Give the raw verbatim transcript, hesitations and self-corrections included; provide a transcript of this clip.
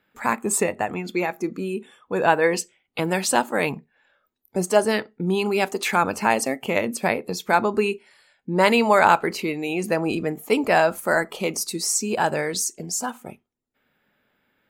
practice it. That means we have to be with others in their suffering. This doesn't mean we have to traumatize our kids, right? There's probably many more opportunities than we even think of for our kids to see others in suffering.